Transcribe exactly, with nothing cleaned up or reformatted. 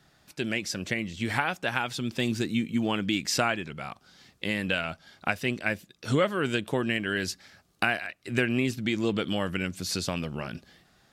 to make some changes. You have to have some things that you, you want to be excited about. And uh, I think I, whoever the coordinator is, I, I, there needs to be a little bit more of an emphasis on the run.